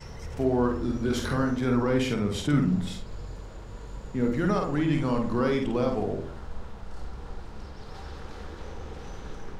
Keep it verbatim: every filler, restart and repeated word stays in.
for this current generation of students, you know, if you're not reading on grade level,